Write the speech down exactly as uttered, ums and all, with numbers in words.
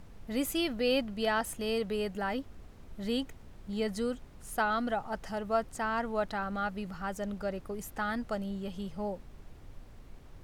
ऋषि वेदव्यासले वेदलाई ऋग, यजुर, साम र अथर्व चारवटामा विभाजन गरेको स्थान पनि यही हो।